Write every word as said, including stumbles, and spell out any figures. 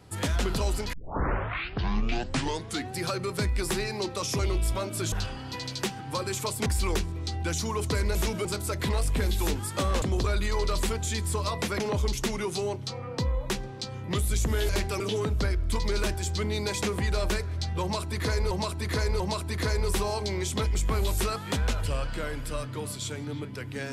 Mit tausend Atlantik, die halbe weggesehen unter neunundzwanzig. Weil ich fast nix lohn. Der Schulluft, der in der Subel, selbst der Knast kennt uns. uh, Morelli oder Fidschi zur Abwägung noch im Studio wohnen. Müsste ich mir Eltern holen, Babe, tut mir leid, ich bin die Nächte wieder weg. Doch mach dir keine, doch mach dir keine, doch mach dir keine Sorgen. Ich meld mich bei WhatsApp. Tag ein, Tag aus, ich hänge mit der Gang.